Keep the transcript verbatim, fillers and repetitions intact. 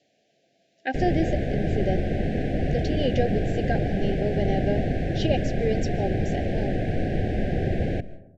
After this incident, the teenager would seek out her neighbor whenever she experienced problems at home.